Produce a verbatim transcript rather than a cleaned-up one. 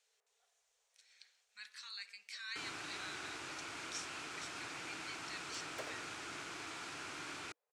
Mae'r coleg yn cau am yr haf a wedi ennill, felly gallwn ni fynd am llawer.